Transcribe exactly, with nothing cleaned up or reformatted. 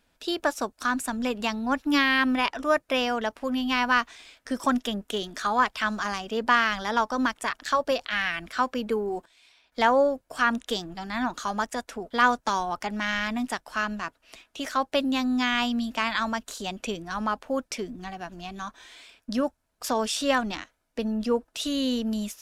ที่ประสบความสำเร็จอย่างงดงามและรวดเร็วและพูดง่ายๆว่าคือคนเก่งๆเขาอะทำอะไรได้บ้างแล้วเราก็มักจะเข้าไปอ่านเข้าไปดูแล้วความเก่งตรงนั้นของเขามักจะถูกเล่าต่อกันมาเนื่องจากความแบบที่เขาเป็นยังไงมีการเอามาเขียนถึงเอามาพูดถึงอะไรแบบนี้เนาะยุคโซเชียลเนี่ยเป็นยุคที่มี